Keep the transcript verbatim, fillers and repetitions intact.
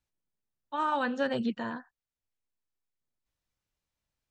와, 완전 애기다.